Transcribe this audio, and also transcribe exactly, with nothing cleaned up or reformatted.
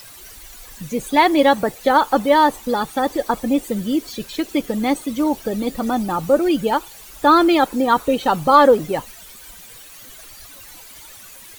जिसलै मेरा बच्चा अभ्यास क्लासा च अपने संगीत शिक्षक दे कन्नै सैह्योग करने थमां नाबर होई गेआ तां में अपने आपे शा बाह्‌र होई गेआ।